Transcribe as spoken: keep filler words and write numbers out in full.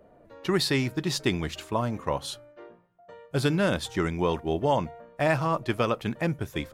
to receive the Distinguished Flying Cross. As a nurse during World War One, Earhart developed an empathy for